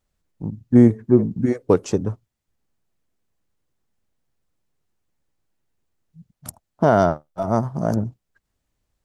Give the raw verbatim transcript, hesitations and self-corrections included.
Büyük bir büyük bahçeli. Ha, ha, aynen.